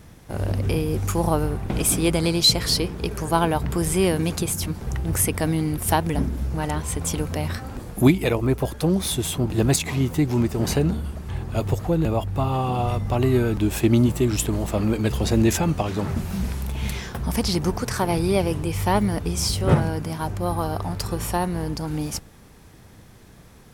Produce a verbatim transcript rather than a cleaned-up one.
et pour euh, essayer d'aller les chercher et pouvoir leur poser euh, mes questions. Donc c'est comme une fable, voilà, cette île au père. Oui, alors mais pourtant, ce sont la masculinité que vous mettez en scène. Euh, pourquoi n'avoir pas parlé de féminité justement, enfin mettre en scène des femmes par exemple ? En fait, j'ai beaucoup travaillé avec des femmes et sur euh, des rapports euh, entre femmes dans mes